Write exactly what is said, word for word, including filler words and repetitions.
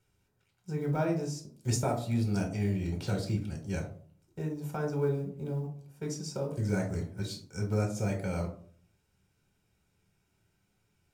It's like your body just... It stops using that energy and starts keeping it, yeah. It finds a way to, you know, fix itself. Exactly. It's, but that's like... Uh,